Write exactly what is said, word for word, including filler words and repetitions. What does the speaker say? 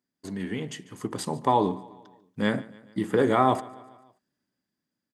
dois mil e vinte, eu fui para São Paulo, né? E foi legal,